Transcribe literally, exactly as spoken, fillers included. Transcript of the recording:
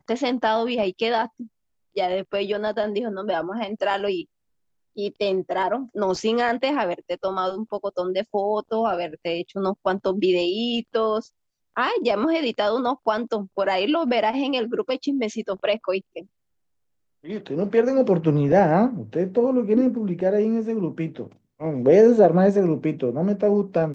sentado, vieja, y quedaste. Ya después Jonathan dijo, no, vamos a entrarlo y, y te entraron, no sin antes haberte tomado un pocotón de fotos, haberte hecho unos cuantos videitos. Ay, ya hemos editado unos cuantos, por ahí los verás en el grupo de Chismecito Fresco, ¿viste? Sí, ustedes no pierden oportunidad, ¿eh? Ustedes todo lo quieren publicar ahí en ese grupito. Voy a desarmar ese grupito, no me está gustando.